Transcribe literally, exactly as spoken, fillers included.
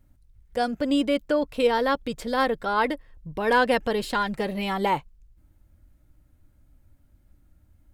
Company दे धोखे आह्‌ला पिछला रिकार्ड बड़ा गै परेशान करने आह्‌ला ऐ।